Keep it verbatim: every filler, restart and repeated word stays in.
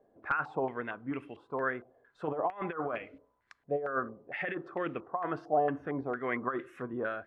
Passover and that beautiful story. So they're on their way. They are headed toward the promised land. Things are going great for the uh,